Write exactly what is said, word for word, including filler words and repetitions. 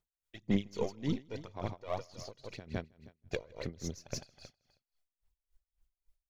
It needs only that the hard disk is not scanned, the alchemist said.